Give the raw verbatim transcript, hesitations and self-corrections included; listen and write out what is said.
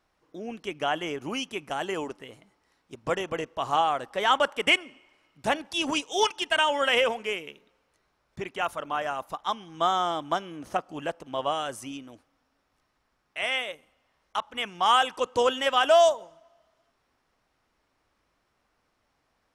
ऊन के गाले, रुई के गाले उड़ते हैं। ये बड़े बड़े पहाड़ कयामत के दिन धनकी हुई ऊन की तरह उड़ रहे होंगे। फिर क्या फरमाया, फअम्मा मन सकुलत मवाजीनु, ए अपने माल को तोलने वालों,